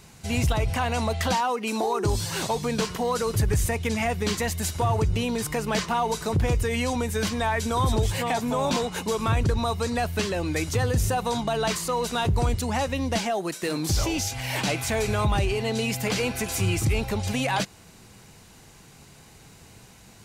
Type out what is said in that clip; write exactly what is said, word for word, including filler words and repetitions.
He's like kind of a cloud immortal. Open the portal to the second heaven just to spar with demons, cause my power compared to humans is not normal. Abnormal, remind them of a Nephilim. They jealous of them, but like souls not going to heaven, the hell with them. Sheesh, I turn all my enemies to entities. Incomplete, I